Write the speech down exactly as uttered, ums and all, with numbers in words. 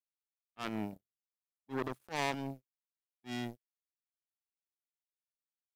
and they would have formed the